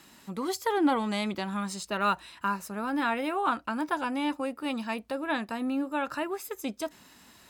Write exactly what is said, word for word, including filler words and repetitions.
どうしてるんだろうねみたいな話したら、あそれはねあれよ あ, あなたがね保育園に入ったぐらいのタイミングから介護施設行っちゃっ